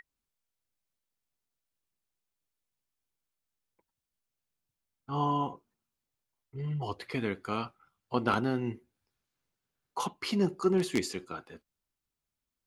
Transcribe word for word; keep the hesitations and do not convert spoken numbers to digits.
어, 음, 어떻게 될까? 어, 나는 커피는 끊을 수 있을 것 같아.